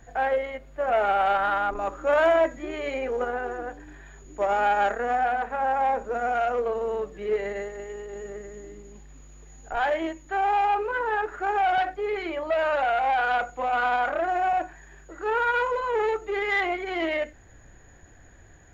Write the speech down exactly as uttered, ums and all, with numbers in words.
Ай, там ходила пара голубей. Ай, там ходила пара голубей.